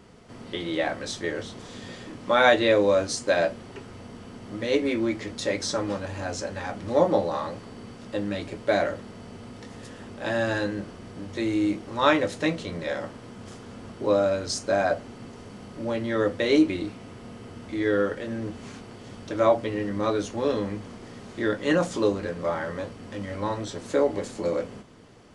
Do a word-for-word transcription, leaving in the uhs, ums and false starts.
eighty atmospheres. My idea was that maybe we could take someone that has an abnormal lung and make it better. And the line of thinking there was that when you're a baby, you're in developing in your mother's womb, you're in a fluid environment and your lungs are filled with fluid.